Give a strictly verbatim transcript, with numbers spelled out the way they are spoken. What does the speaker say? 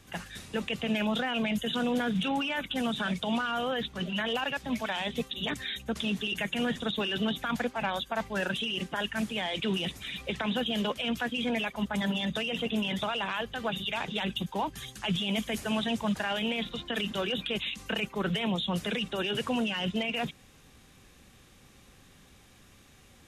Lo que tenemos realmente son unas lluvias que nos han tomado después de una larga temporada de sequía, lo que implica que nuestros suelos no están preparados para poder recibir tal cantidad de lluvias. Estamos haciendo énfasis en el acompañamiento y el seguimiento a la Alta Guajira y al Chocó. Allí en efecto hemos encontrado en estos territorios que, recordemos, son territorios de comunidades negras